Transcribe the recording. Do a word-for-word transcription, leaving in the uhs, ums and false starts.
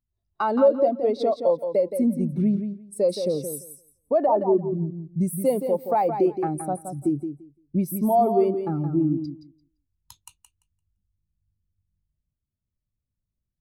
and low temperature of thirteen degrees Celsius. Weather go be the same for Friday and Saturday with small rain and wind.